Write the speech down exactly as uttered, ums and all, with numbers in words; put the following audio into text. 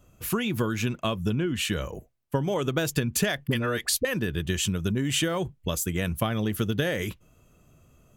free version of the news show. For more of the best in tech in our extended edition of the news show, plus the end finally for the day,